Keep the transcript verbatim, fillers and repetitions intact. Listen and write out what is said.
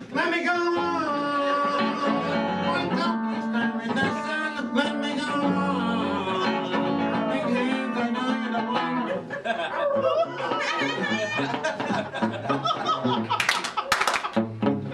Let me go. One cup is staring the sun. Let me go. Big hands, I know you're the one.